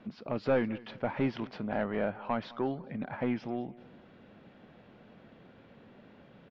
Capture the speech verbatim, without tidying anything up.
are zoned to the Hazleton Area High School in Hazle.